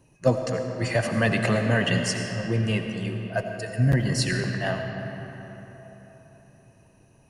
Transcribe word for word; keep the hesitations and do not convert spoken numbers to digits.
Doctor, we have a medical emergency. We need you at the emergency room now.